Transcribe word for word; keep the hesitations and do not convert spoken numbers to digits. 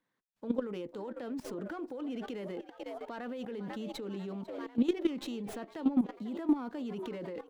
உங்களுடைய தோட்டம் சொர்க்கம் போல் இருக்கிறது. பறவைகளின் கீச்சொலியும் நீர்வீழ்ச்சியின் சத்தமும் இதமாக இருக்கிறது.